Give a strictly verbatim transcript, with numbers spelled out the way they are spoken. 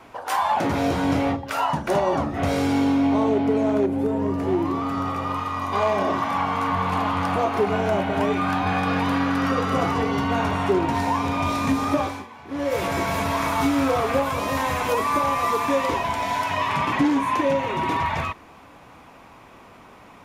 Oh, blood, crazy. Oh, fucking hell, mate. You fucking bastard. You fucking prick. You are one hand of a son of a bitch. You stink.